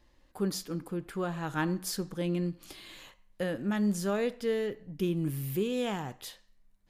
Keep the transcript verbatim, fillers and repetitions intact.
Kunst und Kultur heranzubringen. Man sollte den Wert